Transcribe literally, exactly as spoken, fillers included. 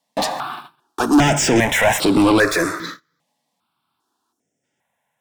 but not so interested in religion.